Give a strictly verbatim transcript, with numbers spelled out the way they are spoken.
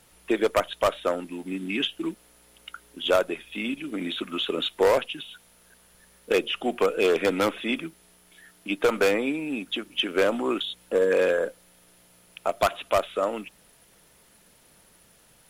teve a participação do ministro Jader Filho, ministro dos Transportes, é, desculpa, é, Renan Filho, e também tivemos é, a participação de